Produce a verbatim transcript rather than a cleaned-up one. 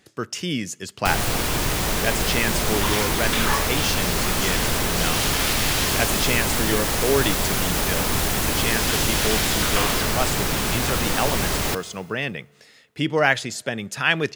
Expertise is platinum. That's a chance for your reputation to get known. That's a chance for your authority to be built. It's a chance for people to build trust with you. These are the elements of personal branding. People are actually spending time with